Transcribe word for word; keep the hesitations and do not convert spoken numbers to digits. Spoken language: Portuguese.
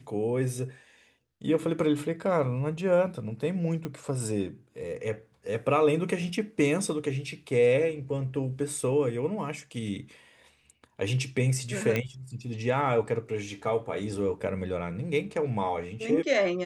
coisa. E eu falei pra ele, falei, cara, não adianta, não tem muito o que fazer. É, é, é para além do que a gente pensa, do que a gente quer enquanto pessoa. E eu não acho que a gente pense Aham. diferente no sentido de, ah, eu quero prejudicar o país ou eu quero melhorar. Ninguém quer o mal. A gente Ninguém.